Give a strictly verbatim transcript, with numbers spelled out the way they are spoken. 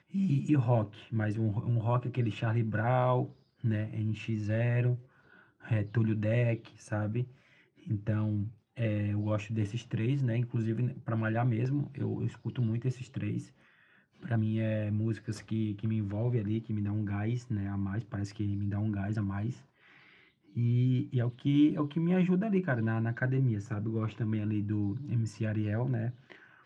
E, e rock, mas um, um rock aquele Charlie Brown, né? N X Zero, é, Túlio Deck, sabe? Então, é, eu gosto desses três, né? Inclusive, para malhar mesmo, eu, eu escuto muito esses três. Para mim, é músicas que, que me envolvem ali, que me dá um gás, né? A mais, parece que me dá um gás a mais. E, e é o que, é o que me ajuda ali, cara, na, na academia, sabe? Eu gosto também ali do M C Ariel, né?